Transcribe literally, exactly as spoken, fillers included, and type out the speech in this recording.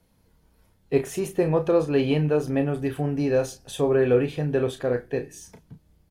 Existen otras leyendas menos difundidas sobre el origen de los caracteres.